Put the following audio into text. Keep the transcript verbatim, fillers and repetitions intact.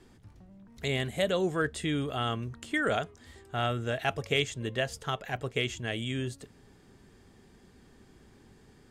and head over to um, Cura, uh, the application, the desktop application I used